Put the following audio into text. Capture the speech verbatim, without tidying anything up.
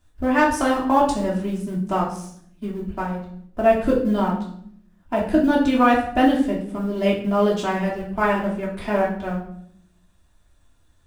Perhaps I ought to have reasoned thus, he replied, but I could not. I could not derive benefit from the late knowledge I had acquired of your character.